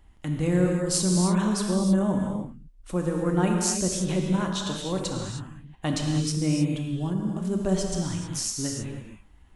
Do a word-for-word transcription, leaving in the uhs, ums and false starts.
And there was Sir Marhaus well known, for there were knights that he had matched aforetime, and he is named one of the best knights living.